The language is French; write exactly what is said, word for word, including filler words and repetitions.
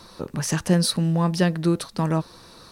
Bon, certaines sont moins bien que d'autres dans leur